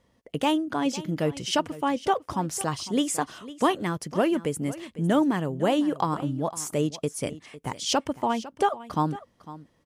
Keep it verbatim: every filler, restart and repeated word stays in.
Again, guys, you can go to shopify.com slash Lisa right now to grow your business no matter where you are and what stage it's in. That's shopify.com